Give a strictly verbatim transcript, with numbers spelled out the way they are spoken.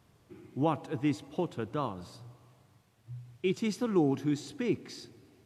what this potter does. It is the Lord who speaks.